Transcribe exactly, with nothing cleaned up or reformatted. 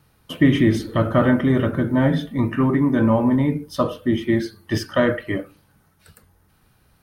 Subspecies are currently recognized, including the nominate subspecies described here.